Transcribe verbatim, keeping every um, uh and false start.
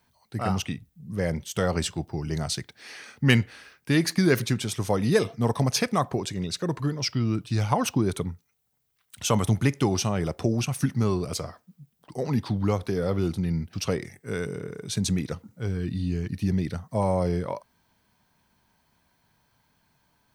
Det kan ja. måske være en større risiko på længere sigt. Men det er ikke skide effektivt til at slå folk ihjel. Når du kommer tæt nok på til gengæld, skal du begynde at skyde de her haglskud efter dem, som er sådan nogle blikdåser eller poser fyldt med altså, ordentlige kugler. Det er ved sådan en to til tre øh, centimeter øh, i, i diameter. Og, øh, og